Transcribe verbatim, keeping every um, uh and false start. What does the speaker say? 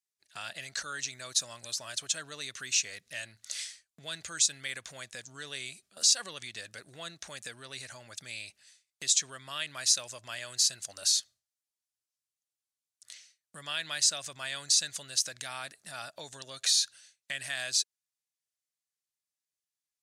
uh, and encouraging notes along those lines, which I really appreciate. And one person made a point that really, several of you did, but one point that really hit home with me is to remind myself of my own sinfulness. Remind myself of my own sinfulness that God uh, overlooks and has